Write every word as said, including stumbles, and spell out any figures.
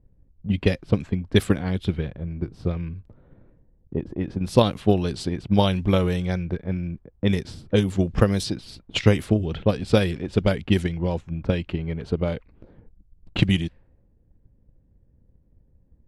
you get something different out of it, and it's um it's it's insightful, it's it's mind blowing, and and in its overall premise, it's straightforward. Like you say, it's about giving rather than taking, and it's about community.